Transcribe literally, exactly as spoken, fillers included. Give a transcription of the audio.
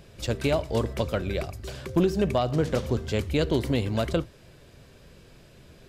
किया और पकड़ लिया। पुलिस ने बाद में ट्रक को चेक किया तो उसमें हिमाचल